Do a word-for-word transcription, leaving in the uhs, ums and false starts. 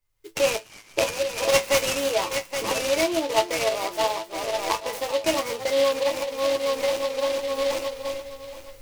que eh, preferiría vivir en Inglaterra, o sea, a pesar de que la gente en Londres,